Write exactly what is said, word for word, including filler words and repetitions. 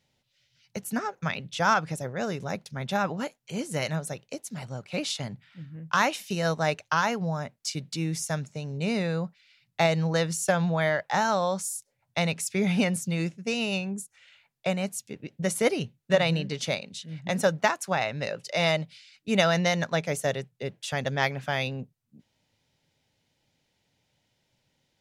it's not my job because I really liked my job. What is it? And I was like, it's my location. Mm-hmm. I feel like I want to do something new and live somewhere else and experience new things. And it's the city that mm-hmm. I need to change. Mm-hmm. And so that's why I moved. And, you know, and then, like I said, it, it shined a magnifying